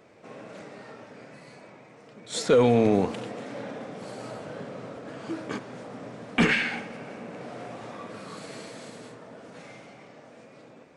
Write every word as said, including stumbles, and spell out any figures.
استووا